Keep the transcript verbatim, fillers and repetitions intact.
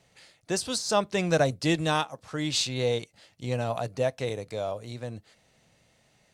This was something that I did not appreciate, you know, a decade ago, even